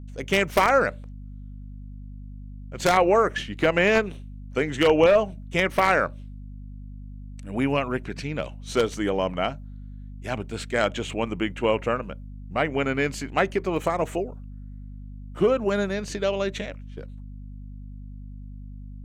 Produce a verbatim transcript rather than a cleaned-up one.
They can't fire him. That's how it works. You come in, things go well, can't fire him. And we want Rick Pitino, says the alumni. Yeah, but this guy just won the Big twelve tournament. Might win an N C double A, might get to the Final Four. Could win an N C double A championship.